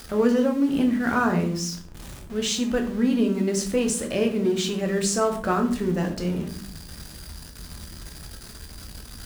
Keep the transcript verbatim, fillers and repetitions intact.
Or was it only in her eyes? Was she but reading in his face the agony she had herself gone through that day?